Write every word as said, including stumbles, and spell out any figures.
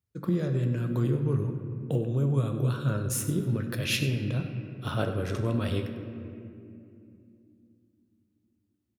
Ku yaabaire naagoya oburo obumwe bwagwa ahansi omuri kashenda aha rubaju rw'amahega.